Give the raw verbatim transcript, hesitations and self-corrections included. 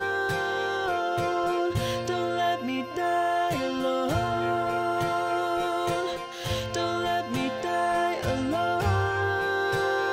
Don't let me die alone. Don't let me die alone.